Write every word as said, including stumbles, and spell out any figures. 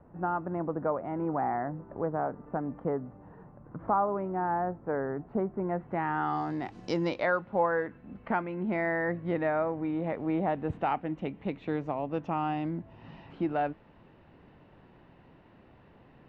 Not been able to go anywhere without some kids following us or chasing us down. In the airport coming here, you know, we ha we had to stop and take pictures all the time. He loves